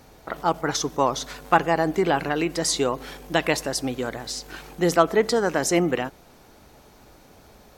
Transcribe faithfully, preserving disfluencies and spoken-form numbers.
el pressupost per garantir la realització d'aquestes millores. Des del tretze de desembre,